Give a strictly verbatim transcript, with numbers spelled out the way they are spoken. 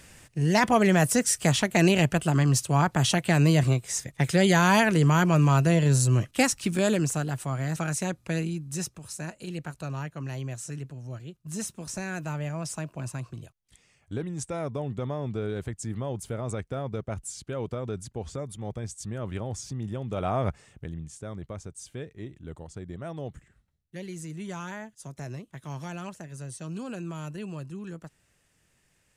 La problématique, c'est qu'à chaque année, ils répètent la même histoire, puis à chaque année, il n'y a rien qui se fait. Fait que là, hier, les maires m'ont demandé un résumé. Qu'est-ce qu'ils veulent, le ministère de la Forêt? La forestière paye dix pour cent et les partenaires, comme la M R C, les pourvoiries, dix pour cent d'environ cinq virgule cinq millions. Le ministère, donc, demande euh, effectivement aux différents acteurs de participer à hauteur de dix pour cent du montant estimé à environ six millions de dollars. Mais le ministère n'est pas satisfait et le Conseil des maires non plus. Là, les élus, hier, sont tannés. Fait qu'on relance la résolution. Nous, on a demandé au mois d'août, là, parce